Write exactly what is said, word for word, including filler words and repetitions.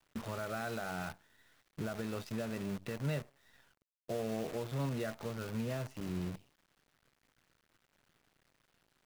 mejorará la, la velocidad del internet, o, o son ya cosas mías y